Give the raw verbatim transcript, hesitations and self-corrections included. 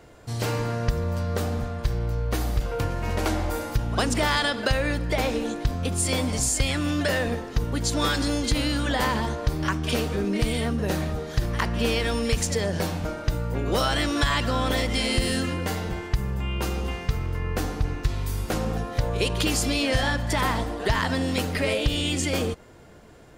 One's got a birthday, it's in December. Which one's in July? I can't remember. I get them mixed up. What am I gonna do? It keeps me uptight, driving me crazy.